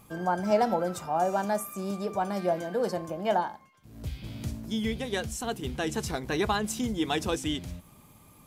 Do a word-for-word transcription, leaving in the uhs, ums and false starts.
連運氣咧，無論財運啊、事業運啊，樣樣都會順境㗎啦。二月一日，沙田第七場第一班千二米賽事。